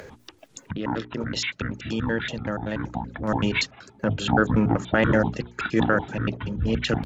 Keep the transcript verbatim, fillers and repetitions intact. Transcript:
The alchemist appears in a red bonnet, observing the fire that purified the metal